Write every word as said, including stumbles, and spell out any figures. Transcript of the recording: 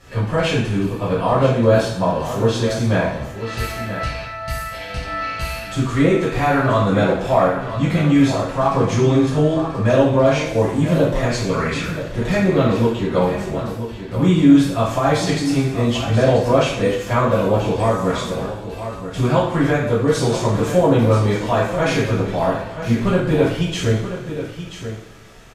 Compression tube of an R W S Model four sixty Magnum. To create the pattern on the metal part, you can use a proper jeweling tool, a metal brush, or even a pencil eraser, depending on the look you're going for. We used a five sixteenths inch metal brush bit found at a local hardware store. To help prevent the bristles from deforming when we apply pressure to the part, we put a bit of heat shrink